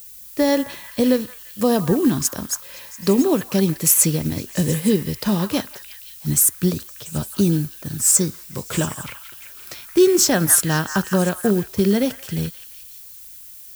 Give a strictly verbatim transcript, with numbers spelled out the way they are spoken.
eller var jag bor någonstans. De orkar inte se mig överhuvudtaget. Hennes blick var intensiv och klar. Din känsla att vara otillräcklig